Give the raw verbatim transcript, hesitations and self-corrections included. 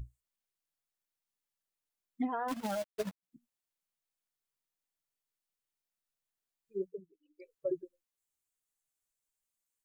हाँ हाँ बिल्कुल बिल्कुल